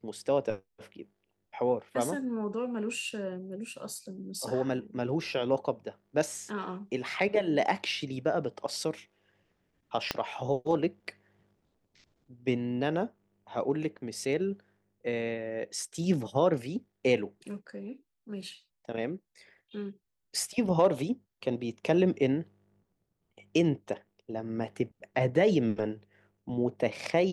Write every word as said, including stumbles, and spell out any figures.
مستوى تفكير، حوار، حاسه ان فاهمة؟ الموضوع ملوش ملوش اصلا من هو الصحه مل... يعني. ملهوش علاقة بده، بس اه اه. الحاجة اللي اكشلي بقى بتأثر هشرحها لك بان انا هقول لك مثال. آه... ستيف هارفي قاله. اوكي ماشي. تمام. امم. ستيف هارفي كان بيتكلم ان انت لما تبقى دايما متخيل